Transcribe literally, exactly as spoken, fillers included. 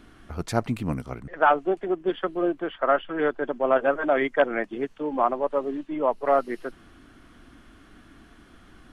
হচ্ছে, আপনি কি মনে করেন? রাজনৈতিক উদ্দেশ্য প্রণোদিত সরাসরি হয়তো এটা বলা যাবে না, এই কারণে যেহেতু মানবতা বিরোধী অপরাধ এটা